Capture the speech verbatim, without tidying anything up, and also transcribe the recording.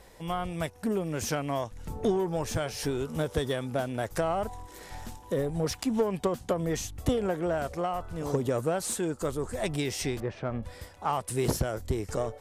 Meg különösen a ólmosásű ne tegyen benne kárt. Most kibontottam, és tényleg lehet látni, hogy a vesszők azok egészségesen átvészelték a